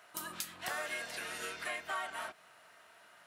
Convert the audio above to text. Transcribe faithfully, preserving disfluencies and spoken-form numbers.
Heard it through the grapevine.